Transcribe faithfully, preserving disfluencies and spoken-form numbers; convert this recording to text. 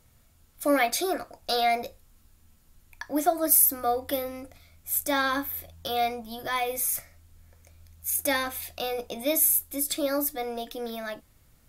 for my channel. And with all the smoke and stuff and you guys stuff, and this this channel's been making me like